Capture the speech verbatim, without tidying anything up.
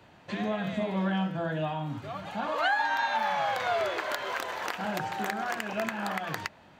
She won't fool around very long. Oh, yeah! That's great, isn't it?